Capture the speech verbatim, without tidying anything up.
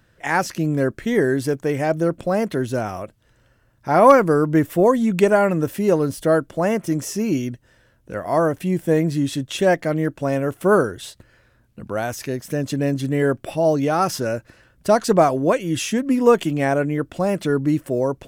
asking their peers if they have their planters out. However, before you get out in the field and start planting seed, there are a few things you should check on your planter first. Nebraska Extension Engineer Paul Yassa talks about what you should be looking at on your planter before planting.